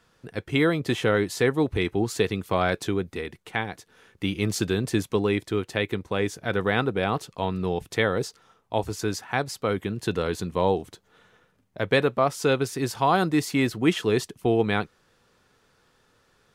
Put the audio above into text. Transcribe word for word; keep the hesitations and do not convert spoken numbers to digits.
appearing to show several people setting fire to a dead cat. The incident is believed to have taken place at a roundabout on North Terrace. Officers have spoken to those involved. A better bus service is high on this year's wish list for Mount